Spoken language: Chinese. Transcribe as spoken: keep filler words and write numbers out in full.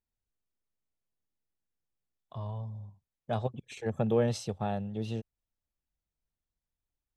哦，然后就是很多人喜欢，尤其是